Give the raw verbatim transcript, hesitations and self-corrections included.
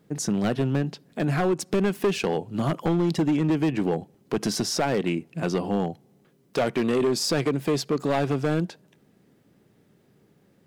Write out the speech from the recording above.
its enlightenment, and how it's beneficial not only to the individual, but to society as a whole. Doctor Nader's second Facebook Live event,